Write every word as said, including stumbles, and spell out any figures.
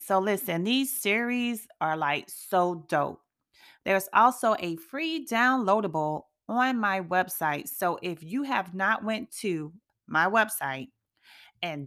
So listen, these series are like so dope. There's also a free downloadable on my website. So if you have not went to my website and